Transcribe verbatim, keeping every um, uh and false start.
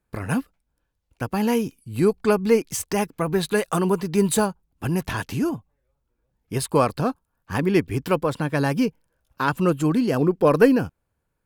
प्रणव, तपाईँलाई यो क्लबले स्ट्याग प्रवेशलाई अनुमति दिन्छ भन्ने थाहा थियो? यसको अर्थ हामीले भित्र पस्नका लागि आफ्नो जोडी ल्याउनु पर्दैन!